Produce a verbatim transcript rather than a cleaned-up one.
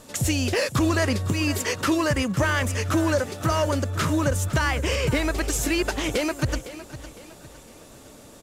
Cooler die Beats, cooler die Rhymes, cooler der Flow und der cooler Style. Immer wieder schreiben, immer wieder